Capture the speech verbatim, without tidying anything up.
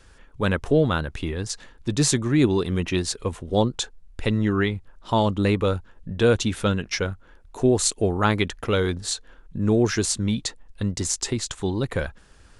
When a poor man appears, the disagreeable images of want, penury, hard labor, dirty furniture, coarse or ragged clothes, nauseous meat, and distasteful liquor